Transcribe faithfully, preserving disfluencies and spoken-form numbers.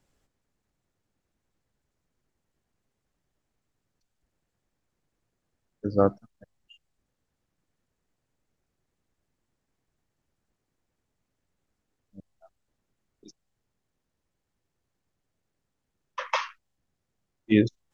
Exato. Isso.